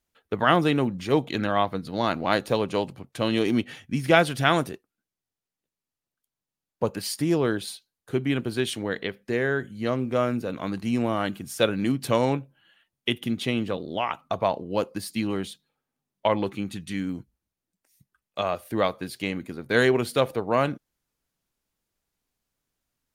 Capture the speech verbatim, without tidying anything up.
The Browns ain't no joke in their offensive line. Wyatt Teller, Joel Bitonio. I mean, these guys are talented. But the Steelers could be in a position where if their young guns and on the D-line can set a new tone, it can change a lot about what the Steelers are looking to do uh, throughout this game. Because if they're able to stuff the run,